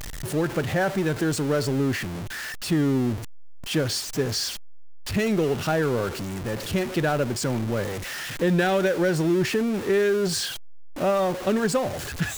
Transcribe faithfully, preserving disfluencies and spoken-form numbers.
for it, but happy that there's a resolution to just this tangled hierarchy that can't get out of its own way. And now that resolution is uh, unresolved.